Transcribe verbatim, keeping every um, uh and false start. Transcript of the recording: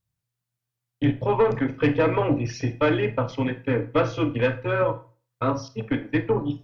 Il provoque fréquemment des céphalées par son effet vasodilateur ainsi que des étourdissements.